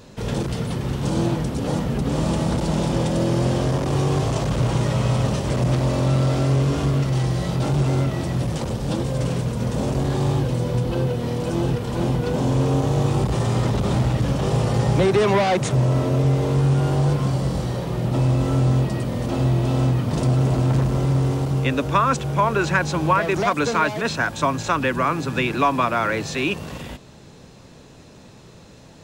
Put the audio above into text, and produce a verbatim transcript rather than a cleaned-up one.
Medium right. In the past, Pond has had some widely publicised mishaps on Sunday runs of the Lombard R A C.